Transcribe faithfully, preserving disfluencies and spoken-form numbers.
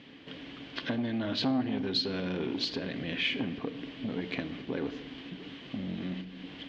And then uh, somewhere here there's a static mesh input that we can play with. Mm.